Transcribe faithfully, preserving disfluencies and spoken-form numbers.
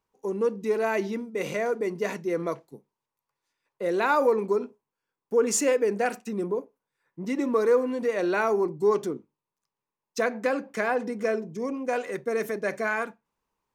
o noddira yimɓe hewɓe jahde e makko. E laawol ngol poliseɓe dartini mo, jiɗi mo rewnude e laawol gotol. Caggal kaldigal jungal e préfet Dakar